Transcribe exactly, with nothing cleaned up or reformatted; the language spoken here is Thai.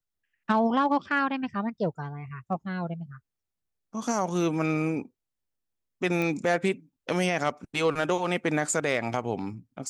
เอาเล่าคร่าวๆได้ไหมคะมันเกี่ยวกับอะไรคะคร่าวๆได้ไหมคะคร่าวๆคือมันเป็นแบรดพิตต์ไม่ใช่ครับลีโอนาร์โดนี่เป็นนักแสดงครับผมนัก